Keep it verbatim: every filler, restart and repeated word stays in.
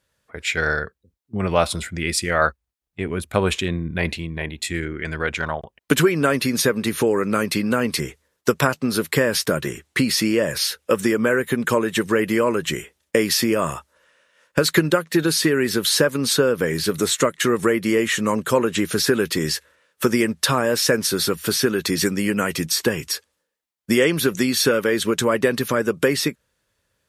quite sure. One of the last ones from the A C R. It was published in nineteen ninety-two in the Red Journal. Between nineteen seventy-four and nineteen ninety, the Patterns of Care Study, P C S, of the American College of Radiology, A C R, has conducted a series of seven surveys of the structure of radiation oncology facilities for the entire census of facilities in the United States. The aims of these surveys were to identify the basic